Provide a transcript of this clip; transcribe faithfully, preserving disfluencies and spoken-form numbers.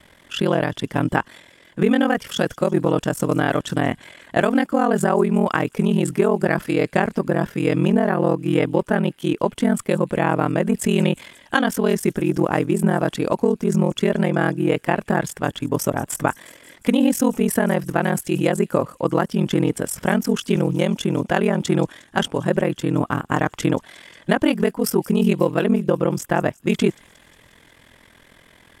Schillera či Kanta. Vymenovať všetko by bolo časovo náročné. Rovnako ale zaujmú aj knihy z geografie, kartografie, mineralógie, botaniky, občianskeho práva, medicíny a na svoje si prídu aj vyznávači okultizmu, čiernej mágie, kartárstva či bosoráctva. Knihy sú písané v dvanástich jazykoch, od latinčiny cez francúzštinu, nemčinu, taliančinu až po hebrejčinu a arabčinu. Napriek veku sú knihy vo veľmi dobrom stave. Vyčít